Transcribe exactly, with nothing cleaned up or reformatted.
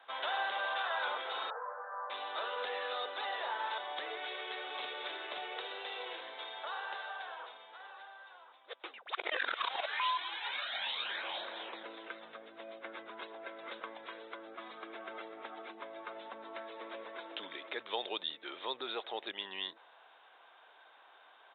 Vendredi de vingt-deux heures trente et minuit,